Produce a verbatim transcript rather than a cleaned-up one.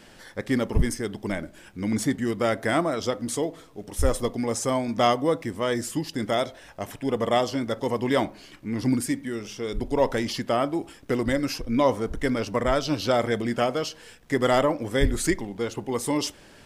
Aqui na província do Cunene, no município da Cama, já começou o processo de acumulação de água que vai sustentar a futura barragem da Cova do Leão. Nos municípios do Coroca e Chitado, pelo menos nove pequenas barragens já reabilitadas quebraram o velho ciclo das populações